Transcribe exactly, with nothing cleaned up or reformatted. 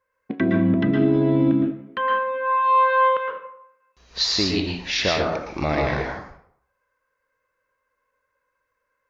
C sharp minor.